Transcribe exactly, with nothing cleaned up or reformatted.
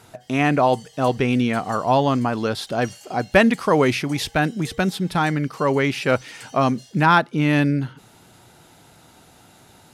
and Al- Albania are all on my list. I've I've been to Croatia. We spent we spent some time in Croatia, um, not in